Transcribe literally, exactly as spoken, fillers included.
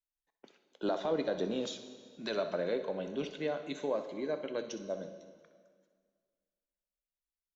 La fàbrica Genís desaparegué com a indústria i fou adquirida per l'Ajuntament.